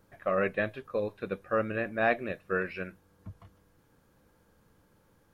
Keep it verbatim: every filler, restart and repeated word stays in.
are identical to the permanent magnet version.